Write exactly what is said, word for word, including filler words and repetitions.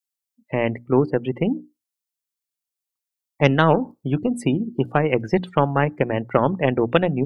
and close everything. And now you can see if I exit from my command prompt and open a new